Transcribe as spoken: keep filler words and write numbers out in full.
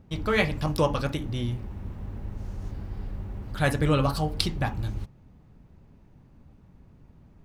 ก็ยังเห็นทำตัวปกติดีใครจะไปรู้เลยว่าเขาคิดแบบนั้น